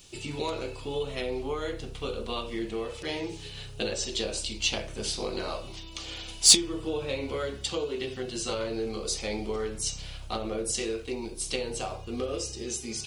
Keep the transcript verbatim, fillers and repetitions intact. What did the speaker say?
If you want a cool hangboard to put above your door frame, then I suggest you check this one out. Super cool hangboard, totally different design than most hangboards. Um, I would say the thing that stands out the most is these